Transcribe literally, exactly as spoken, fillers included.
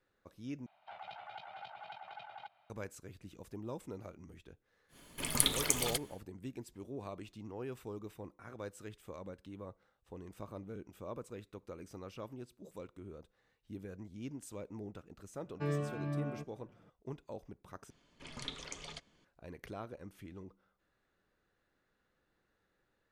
jeden arbeitsrechtlich auf dem Laufenden halten möchte. Heute Morgen auf dem Weg ins Büro habe ich die neue Folge von Arbeitsrecht für Arbeitgeber von den Fachanwälten für Arbeitsrecht Doktor Alexander Scharf und jetzt Buchwald gehört. Hier werden jeden zweiten Montag interessante und wissenswerte Themen besprochen und auch mit Praxis. Eine klare Empfehlung